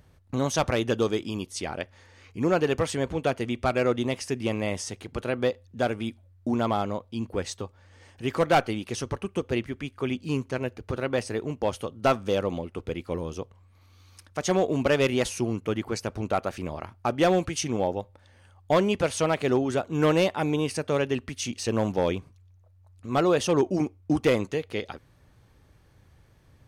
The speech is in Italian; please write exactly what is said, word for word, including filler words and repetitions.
non saprei da dove iniziare. In una delle prossime puntate vi parlerò di NextDNS, che potrebbe darvi una mano in questo. Ricordatevi che soprattutto per i più piccoli internet potrebbe essere un posto davvero molto pericoloso. Facciamo un breve riassunto di questa puntata finora. Abbiamo un P C nuovo. Ogni persona che lo usa non è amministratore del P C se non voi, ma lo è solo un utente che